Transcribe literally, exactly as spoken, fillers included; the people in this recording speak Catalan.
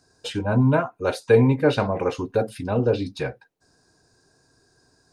relacionant-ne les tècniques amb el resultat final desitjat.